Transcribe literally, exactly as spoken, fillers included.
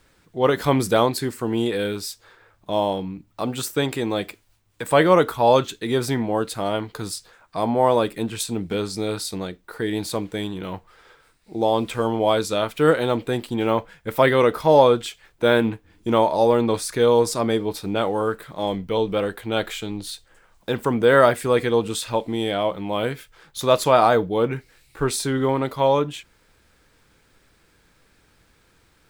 what it comes down to for me is um, I'm just thinking, like, if I go to college, it gives me more time because I'm more, like, interested in business and, like, creating something, you know, long-term wise after. And I'm thinking, you know, if I go to college, then, you know, I'll learn those skills. I'm able to network, um, build better connections. And from there, I feel like it'll just help me out in life. So that's why I would pursue going to college.